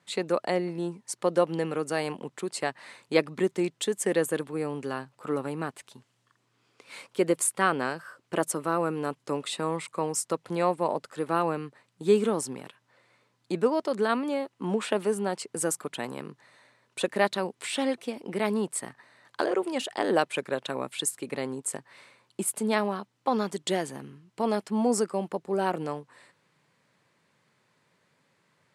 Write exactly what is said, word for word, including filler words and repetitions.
się do Elli z podobnym rodzajem uczucia, jak Brytyjczycy rezerwują dla królowej matki. Kiedy w Stanach pracowałem nad tą książką, stopniowo odkrywałem jej rozmiar. I było to dla mnie, muszę wyznać, zaskoczeniem. Przekraczał wszelkie granice, ale również Ella przekraczała wszystkie granice. Istniała ponad jazzem, ponad muzyką popularną,